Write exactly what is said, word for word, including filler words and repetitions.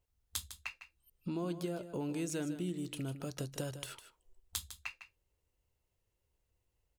Moja ongeza mbili tunapata tatu.